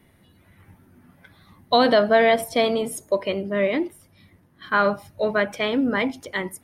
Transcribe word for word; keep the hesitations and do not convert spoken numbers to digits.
All the various Chinese spoken variants have over time merged and split.